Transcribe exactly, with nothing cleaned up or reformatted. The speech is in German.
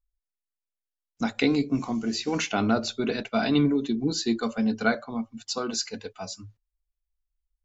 Nach gängigen Kompressionsstandards würde etwa eine Minute Musik auf eine drei Komma fünf Zoll Diskette passen.